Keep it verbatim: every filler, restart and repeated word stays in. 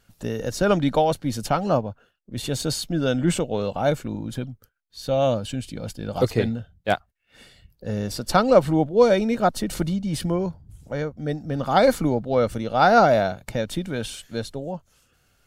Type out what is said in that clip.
det, at selvom de går og spiser tanglopper, hvis jeg så smider en lyserød rejeflue ud til dem, så synes de også, det er ret okay. spændende. Ja. Øh, så tanglopfluer bruger jeg egentlig ikke ret tit, fordi de er små. Og jeg, men, men rejefluer bruger jeg, fordi rejer er, kan jo tit være, være store.